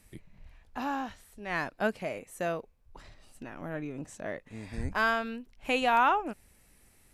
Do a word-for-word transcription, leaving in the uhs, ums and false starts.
Ah, snap. Okay, so snap. Where do I even start? Mm-hmm. Um, hey y'all.